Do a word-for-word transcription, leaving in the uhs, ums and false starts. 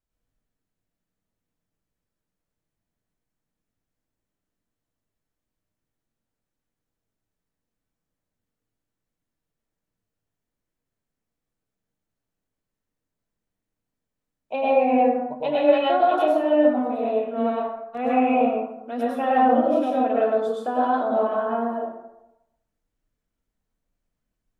Eh, en el vallenato eso es como que no, eh, no es que haga mucho, pero me gusta o más